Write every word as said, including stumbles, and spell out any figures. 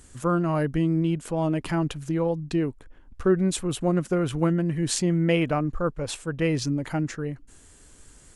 Verneuil being needful on account of the old duke, Prudence was one of those women who seem made on purpose for days in the country.